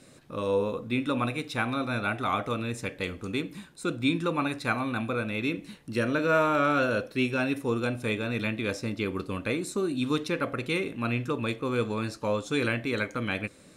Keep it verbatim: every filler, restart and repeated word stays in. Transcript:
దీంట్లో మనకి ఛానల్ అనే దాంట్లో ఆటో అనేది సెట్ అయి ఉంటుంది. సో దీంట్లో మనకి ఛానల్ నెంబర్ అనేది జనరల్గా త్రీ కానీ ఫోర్ కానీ ఫైవ్ కానీ ఇలాంటివి అసైన్ చేయబడుతూ ఉంటాయి. సో ఇవి వచ్చేటప్పటికే మన ఇంట్లో మైక్రోవేవ్ ఓవెన్స్ కావచ్చు, ఇలాంటి ఎలక్ట్రో మ్యాగ్నెట్